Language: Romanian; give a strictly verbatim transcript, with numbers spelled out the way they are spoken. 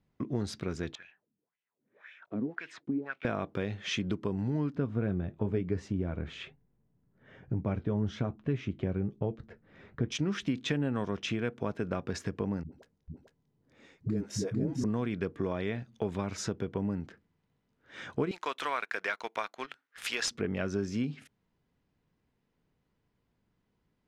unsprezece. Aruncă-ți pâinea pe ape și după multă vreme o vei găsi iarăși. Împarte-o în șapte și chiar în opt, căci nu știi ce nenorocire poate da peste pământ. Când se umplu norii de ploaie, o varsă pe pământ. Ori încotro ar cădea copacul, fie spre miază zi,